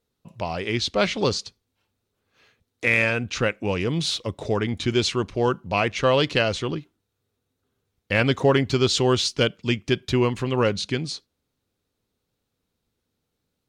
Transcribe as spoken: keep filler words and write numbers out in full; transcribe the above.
by a specialist. And Trent Williams, according to this report by Charlie Casserly, and according to the source that leaked it to him from the Redskins,